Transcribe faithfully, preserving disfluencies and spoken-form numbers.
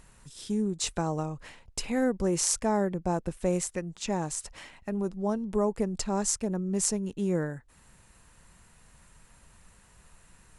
Huge fellow, terribly scarred about the face and chest, and with one broken tusk and a missing ear.